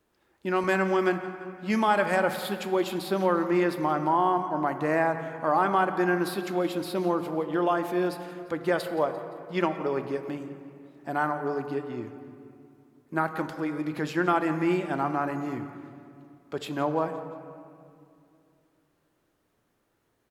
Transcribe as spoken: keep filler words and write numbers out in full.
You know, men and women, you might have had a situation similar to me as my mom or my dad, or I might have been in a situation similar to what your life is, but guess what? You don't really get me, and I don't really get you. Not completely, because you're not in me and I'm not in you. But you know what?